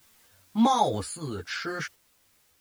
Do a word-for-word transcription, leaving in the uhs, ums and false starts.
貌似吃